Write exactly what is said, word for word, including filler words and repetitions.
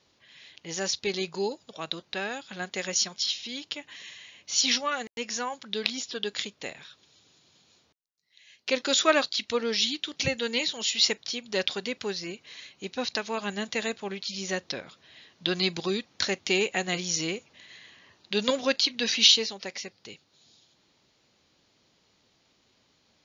Les aspects légaux, droit d'auteur, l'intérêt scientifique, s'y joint un exemple de liste de critères. Quelle que soit leur typologie, toutes les données sont susceptibles d'être déposées et peuvent avoir un intérêt pour l'utilisateur. Données brutes, traitées, analysées. De nombreux types de fichiers sont acceptés.